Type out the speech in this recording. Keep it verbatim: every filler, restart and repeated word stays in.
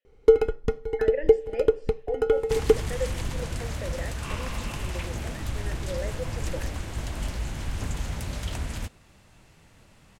A grans trets, hom pot dir que cada tipus està integrat en un conjunt de normes de naturalesa semblant.